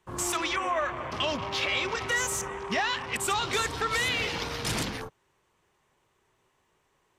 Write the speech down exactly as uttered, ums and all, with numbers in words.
So you're okay with this? Yeah, it's all good for me!